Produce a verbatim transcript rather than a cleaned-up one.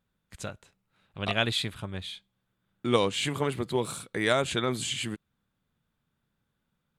קצת. אבל נראה לי שישים וחמש. לא, שישים וחמש בטוח היה, השאלה אם זה שישים ושש.